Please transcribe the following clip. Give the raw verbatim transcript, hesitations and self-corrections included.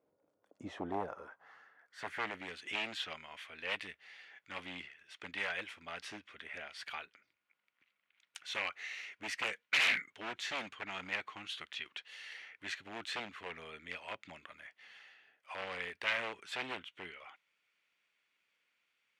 isolerede. Så føler vi os ensomme og forladte, når vi spenderer alt for meget tid på det her skrald. Så vi skal bruge tiden på noget mere konstruktivt. Vi skal bruge tiden på noget mere opmuntrende. Og øh, der er jo selvhjælpsbøger.